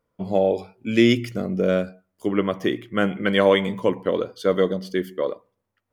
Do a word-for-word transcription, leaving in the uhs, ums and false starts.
har liknande problematik. Men, men jag har ingen koll på det, så jag vågar inte stifta på det.